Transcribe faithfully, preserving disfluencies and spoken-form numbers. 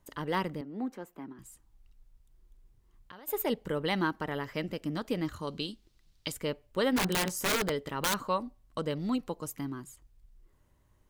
hablar de muchos temas. A veces el problema para la gente que no tiene hobby es que pueden hablar solo del trabajo o de muy pocos temas.